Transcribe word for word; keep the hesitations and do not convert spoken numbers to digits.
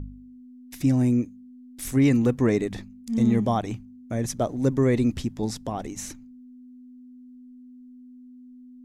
feeling free and liberated mm. in your body, right? It's about liberating people's bodies.